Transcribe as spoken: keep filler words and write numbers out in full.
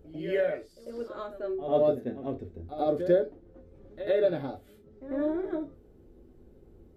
Yes. It was awesome. Out of ten. Out of ten. Out of ten. Eight and a half. Yeah.